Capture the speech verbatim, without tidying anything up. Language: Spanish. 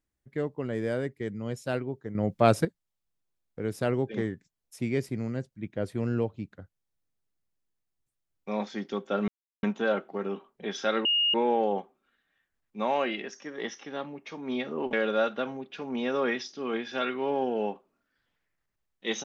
quedo con la idea de que no es algo que no pase, pero es algo sí. que sigue sin una explicación lógica. No, sí, totalmente de acuerdo. Es algo, no, y es que, es que da mucho miedo, de verdad da mucho miedo esto, es algo, es